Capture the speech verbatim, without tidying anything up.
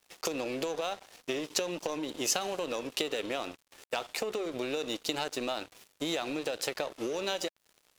그 농도가 일정 범위 이상으로 넘게 되면 약효도 물론 있긴 하지만 이 약물 자체가 원하지